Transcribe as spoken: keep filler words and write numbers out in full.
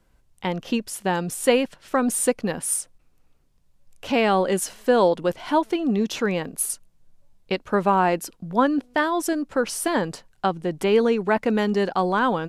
and keeps them safe from sickness. Kale is filled with healthy nutrients. It provides one thousand percent of the daily recommended allowance